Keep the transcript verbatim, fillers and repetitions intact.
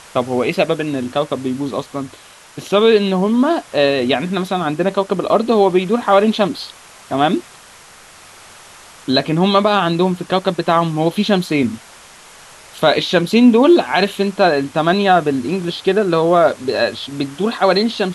طب هو ايه سبب ان الكوكب بيبوظ اصلا؟ السبب ان هما آه يعني احنا مثلا عندنا كوكب الارض هو بيدور حوالين شمس، تمام. لكن هما بقى عندهم في الكوكب بتاعهم هو في شمسين. فالشمسين دول، عارف انت التمانية بالانجلش كده، اللي هو ب- بتدور حوالين الشمس